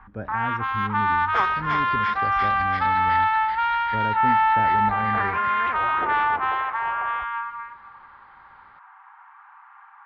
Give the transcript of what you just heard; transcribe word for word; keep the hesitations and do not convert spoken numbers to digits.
but as a community, I mean, we can express that in our own way, but I think that reminder